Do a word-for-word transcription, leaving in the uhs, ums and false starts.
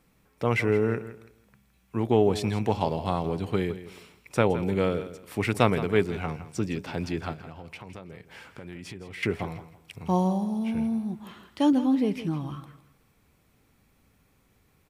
当时如果我心情不好的话，我就会在我们那个服饰赞美的位子上自己弹吉他，然后唱赞美，感觉一切都释放了。嗯、哦，这样的方式也挺好啊。